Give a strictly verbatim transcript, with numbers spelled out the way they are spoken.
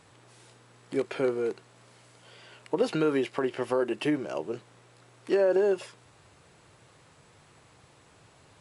You pervert. Well, this movie is pretty perverted too, Melvin. Yeah, it is.